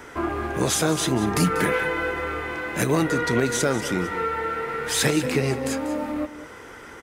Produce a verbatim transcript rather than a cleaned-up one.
It was something deeper. I wanted to make something sacred,